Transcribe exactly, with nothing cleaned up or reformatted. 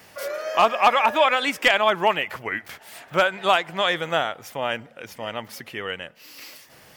I, I, I thought I'd at least get an ironic whoop, but like not even that. It's fine. It's fine. I'm secure in it.